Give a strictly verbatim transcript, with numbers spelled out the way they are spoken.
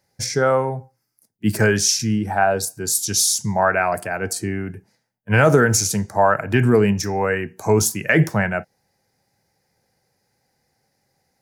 show because she has this just smart aleck attitude. And another interesting part I did really enjoy post the eggplant episode